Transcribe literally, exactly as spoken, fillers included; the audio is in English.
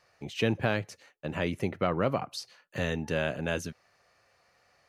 Genpact and how you think about RevOps. And uh, and as a